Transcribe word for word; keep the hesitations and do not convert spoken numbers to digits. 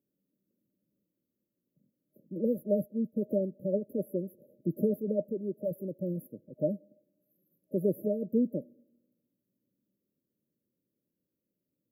Lest we pick on politicians, be careful about putting your trust in a pastor, okay? Because they're flawed people.